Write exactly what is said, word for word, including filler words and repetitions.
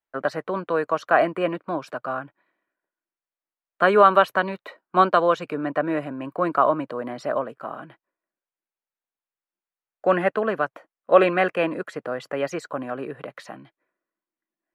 Miltä se tuntui, koska en tiennyt muustakaan. Tajuan vasta nyt, monta vuosikymmentä myöhemmin, kuinka omituinen se olikaan. Kun he tulivat, olin melkein yksitoista ja siskoni oli yhdeksän.